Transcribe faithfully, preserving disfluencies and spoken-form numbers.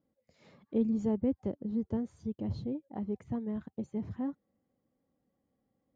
Élisabeth vit ainsi cachée avec sa mère et ses frères.